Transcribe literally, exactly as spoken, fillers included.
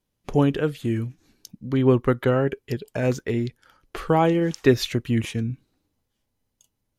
point of view, we will regard it as a prior distribution.